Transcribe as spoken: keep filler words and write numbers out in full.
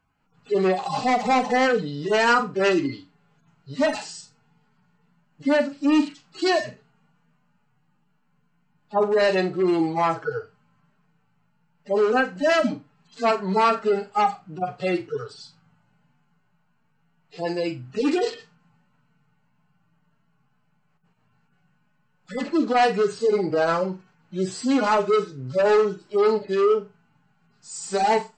Give me a ho ho ho yeah baby. Yes. Give each kid a red and green marker. And let them start marking up the papers. Can they dig it? Aren't you glad you're sitting down? You see how this goes into self